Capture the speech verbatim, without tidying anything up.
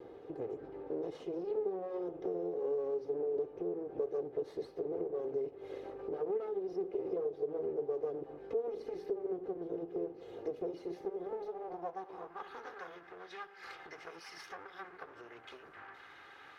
نشهي مواد زموږ د ټول بدن په سیستمونو باندې ناوړه ذکر او زموږ د بدن ټول سیستمونه کمزوري کوي. دفاعي سیستم هم زموږ د بدن په برخه کې دفاعي سیستم هم کمزوري کوي.